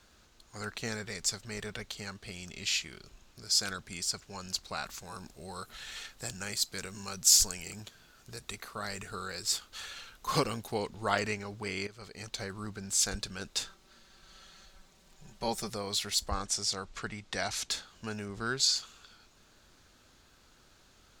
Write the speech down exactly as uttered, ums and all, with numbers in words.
Other candidates have made it a campaign issue, the centerpiece of one's platform, or that nice bit of mudslinging that decried her as quote-unquote riding a wave of anti-Rubin sentiment. Both of those responses are pretty deft maneuvers.